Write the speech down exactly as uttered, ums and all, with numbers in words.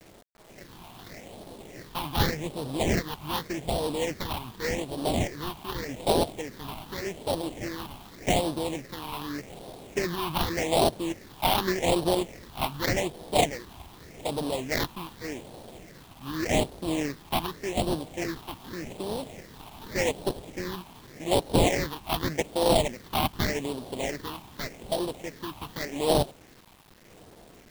This is one of the monthly holidays on the day of the night this year in Boston for the twenty seventeen Celebrated Community Sydney by Milwaukee Army Engine of one oh seven for the Milwaukee eight. We actually covered three hundred forty-six C C, set a quick speed, more power than ever before out of the top rated in Connecticut, at ten to fifteen percent more